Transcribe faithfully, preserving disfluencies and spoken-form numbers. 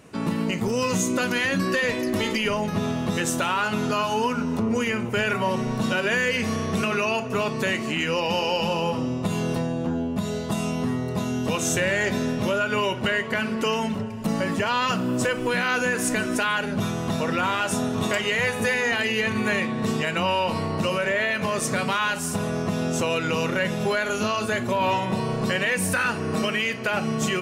Injustamente vivió, estando aún muy enfermo, la ley no lo protegió. José Guadalupe Cantú, él ya se fue a descansar por las calles de Allende, ya no lo veremos jamás. Solo recuerdos dejó en esta bonita ciudad.